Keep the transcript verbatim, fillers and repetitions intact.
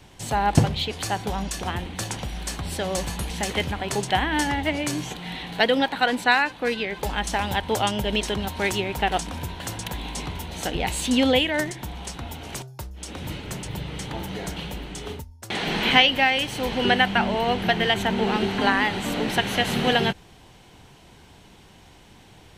sa pag-ship sa tuang plant. So, excited na kayo guys. Padung natakaroon sa courier kung asa ang ato ang gamiton nga courier karon. So, yeah, see you later. Hi guys, so human na taog padala sa tuang plants. Kung successful ang